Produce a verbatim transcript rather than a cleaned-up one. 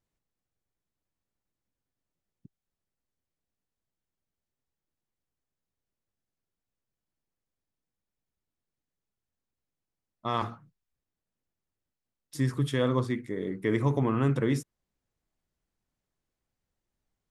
Ah, sí escuché algo así que, que dijo como en una entrevista.